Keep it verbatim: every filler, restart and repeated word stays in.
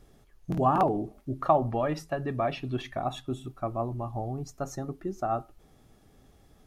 Uau! O cowboy está debaixo dos cascos do cavalo marrom e está sendo pisado.